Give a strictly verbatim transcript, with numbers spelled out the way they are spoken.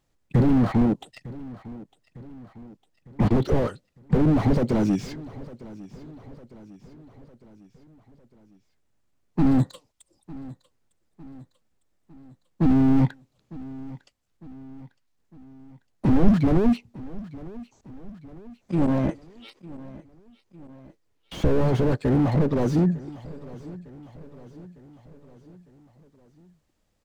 كريم محمود. كريم محمود. كريم محمود. محمود اه كريم محمود عبد العزيز. محمود عبد العزيز. محمود عبد العزيز. محمود عبد العزيز. محمود عبد العزيز. مم. مم. مم. نور نور نور شبه شبه كريم محمود عبد العزيز.